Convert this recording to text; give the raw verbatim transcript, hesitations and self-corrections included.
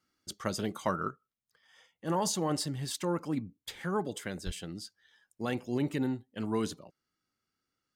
President Carter, and also on some historically terrible transitions like Lincoln and Roosevelt.